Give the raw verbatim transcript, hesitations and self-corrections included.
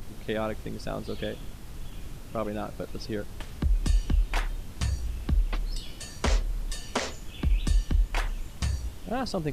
chaotic thing sounds okay. Probably not, but let's hear it. Ah, something